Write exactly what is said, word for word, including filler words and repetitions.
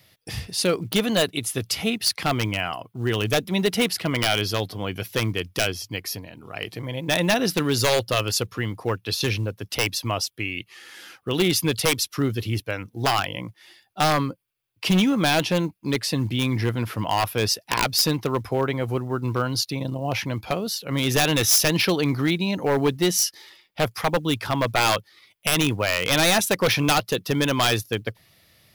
So given that it's the tapes coming out, really, that I mean, the tapes coming out is ultimately the thing that does Nixon in, right? I mean, and, and that is the result of a Supreme Court decision that the tapes must be released, and the tapes prove that he's been lying. Um, can you imagine Nixon being driven from office absent the reporting of Woodward and Bernstein in the Washington Post? I mean, is that an essential ingredient, or would this have probably come about anyway? And I ask that question not to, to minimize the, the